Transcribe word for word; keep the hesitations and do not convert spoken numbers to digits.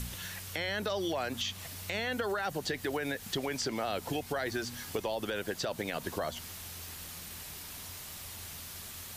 and a lunch and a raffle ticket to win to win some uh, cool prizes with all the benefits helping out the crossword.